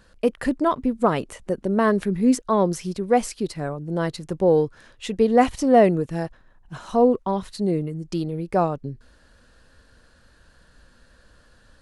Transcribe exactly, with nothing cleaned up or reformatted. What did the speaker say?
It could not be right that the man from whose arms he'd rescued her on the night of the ball should be left alone with her a whole afternoon in the deanery garden.